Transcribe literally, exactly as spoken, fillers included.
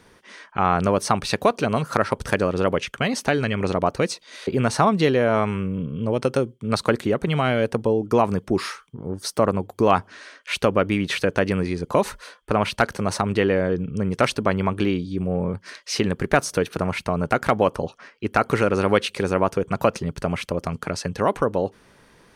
А, но вот сам по себе Kotlin, он хорошо подходил разработчикам, и они стали на нем разрабатывать. И на самом деле, ну вот это, насколько я понимаю, это был главный пуш в сторону Гугла, чтобы объявить, что это один из языков, потому что так-то на самом деле, ну не то чтобы они могли ему сильно препятствовать, потому что он и так работал, и так уже разработчики разрабатывают на Kotlin, потому что вот он как раз interoperable.